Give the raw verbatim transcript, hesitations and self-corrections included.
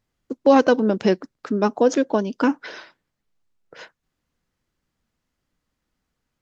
흑보하다 보면 배 금방 꺼질 거니까.